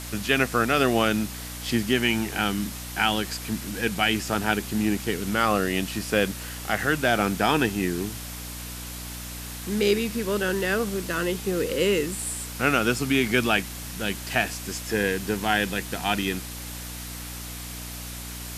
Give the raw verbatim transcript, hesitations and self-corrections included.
With Jennifer, another one, she's giving um, Alex com- advice on how to communicate with Mallory, and she said, I heard that on Donahue. Maybe people don't know who Donahue is. I don't know. This will be a good like like test, is to divide like the audience